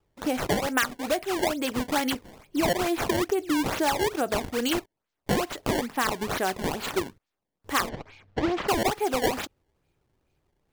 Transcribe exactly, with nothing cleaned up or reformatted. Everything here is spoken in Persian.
کشور محبوبتون زندگی کنید یا رشته‌ای که دوست دارید رو بخونید، قطعاً فرد شاد هستید. پس این صحبت به